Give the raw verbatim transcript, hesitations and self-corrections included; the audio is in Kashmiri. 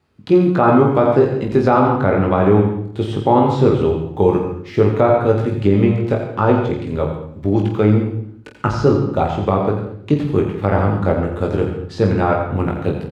کینٛہہ کامیٚو پتہٕ انتظام کرن वालेٚو تہٕ سپانسرزو کوٚر شُرکا خٲطرٕ گیمنگ تہٕ آئی چیکنگ بوتھ قٲیِم تہٕ اصل گاشہِ باپتھ کِتھ پٲٹھۍ فراہم کرنہٕ خٲطرٕ سیمینار منعقد۔